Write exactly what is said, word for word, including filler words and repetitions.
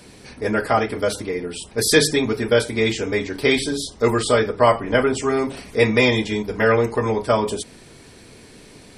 and narcotic investigators, assisting with the investigation of major cases, oversight of the property and evidence room, and managing the Maryland Criminal Intelligence